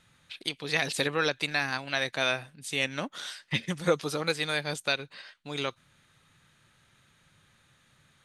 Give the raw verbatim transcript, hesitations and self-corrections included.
Y pues ya, el cerebro latina a una de cada cien, ¿no? Pero pues aún así no deja de estar muy loco.